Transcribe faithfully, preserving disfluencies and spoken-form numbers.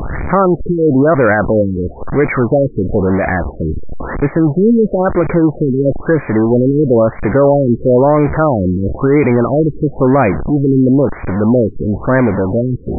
Han killed the other apparatus, which was also put into action. This ingenious application of electricity will enable us to go on for a long time while creating an artificial light even in the midst of the most inflammable gases.